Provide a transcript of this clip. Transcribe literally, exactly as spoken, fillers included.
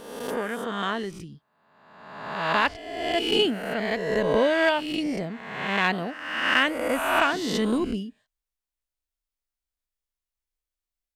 normality. But the king, the Bohra kingdom, Nano, and his son Janubi